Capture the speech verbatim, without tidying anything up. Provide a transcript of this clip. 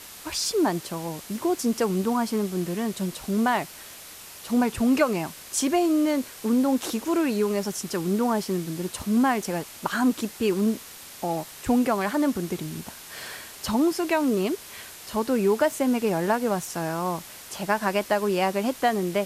훨씬 많죠. 이거 진짜 운동하시는 분들은 전 정말 정말 존경해요. 집에 있는 운동 기구를 이용해서 진짜 운동하시는 분들은 정말 제가 마음 깊이 운, 어, 존경을 하는 분들입니다. 정수경님, 저도 요가쌤에게 연락이 왔어요. 제가 가겠다고 예약을 했다는데